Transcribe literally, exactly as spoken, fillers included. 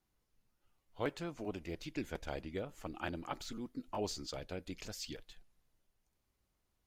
Heute wurde der Titelverteidiger von einem absoluten Außenseiter deklassiert.